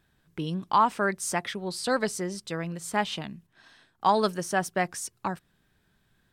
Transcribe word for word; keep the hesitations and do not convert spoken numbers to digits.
being offered sexual services during the session. All of the suspects are